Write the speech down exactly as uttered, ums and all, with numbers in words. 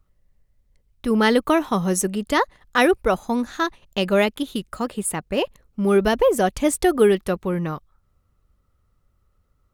তোমালোকৰ সহযোগিতা আৰু প্ৰশংসা এগৰাকী শিক্ষক হিচাপে মোৰ বাবে যথেষ্ট গুৰুত্বপূৰ্ণ।